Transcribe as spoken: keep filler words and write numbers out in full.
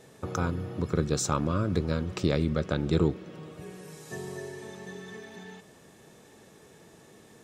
akan bekerja sama dengan Kiai Batan Jeruk.